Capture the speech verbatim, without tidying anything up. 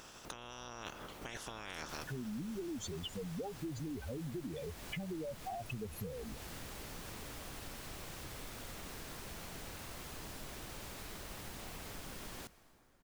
ก็ไม่ค่อยอะครับ New releases from Walt Disney Home Video coming up after the film.